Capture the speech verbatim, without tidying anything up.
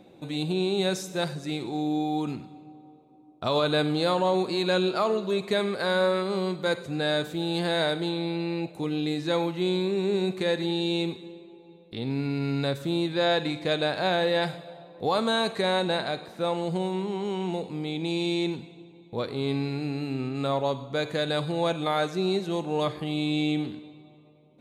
به يستهزئون أولم يروا إلى الأرض كم أنبتنا فيها من كل زوج كريم إن في ذلك لآية وما كان أكثرهم مؤمنين وإن ربك لهو العزيز الرحيم